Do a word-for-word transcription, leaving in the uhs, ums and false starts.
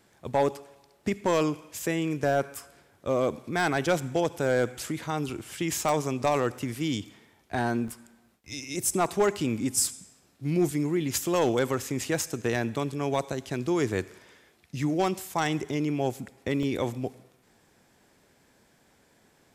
about people saying that, uh, man, I just bought a three thousand dollar T V and it's not working. It's moving really slow ever since yesterday and don't know what I can do with it. You won't find any, more, any of